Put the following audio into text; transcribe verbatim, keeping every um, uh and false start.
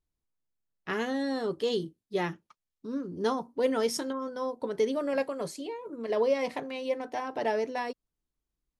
Ah, ok, ya. Mm, no, bueno, eso no, no, como te digo, no la conocía. Me la voy a dejarme ahí anotada para verla ahí.